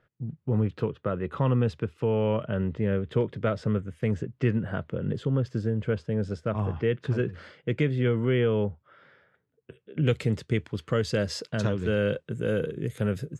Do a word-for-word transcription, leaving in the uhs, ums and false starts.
when we've talked about The Economist before, and you know, we talked about some of the things that didn't happen, it's almost as interesting as the stuff oh, that did, because totally. it, it gives you a real look into people's process and totally. the the kind of